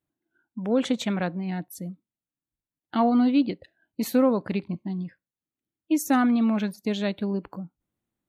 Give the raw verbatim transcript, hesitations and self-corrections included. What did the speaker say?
Больше, чем родные отцы. А он увидит и сурово крикнет на них. И сам не может сдержать улыбку.